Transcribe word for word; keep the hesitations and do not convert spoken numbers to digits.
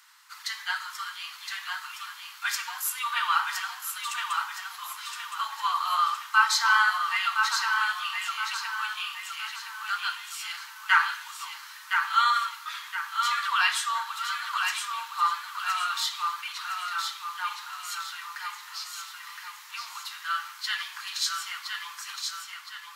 正刚合作的电影，正刚合作的电影，而且公司又被我安排了，公司又被我安排了做，包括呃芭莎，还有芭莎影，还有上海国影节等等一些大的活动。嗯，其实对我来说，我觉得对我来说，呃，是一个非常非常让我相对有看头的事情，因为我觉得这里可以实现，这里可以实现，这里。